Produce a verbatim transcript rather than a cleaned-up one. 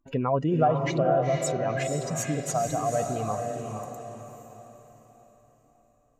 Genau den gleichen Steuersatz wie der am schlechtesten bezahlte Arbeitnehmer.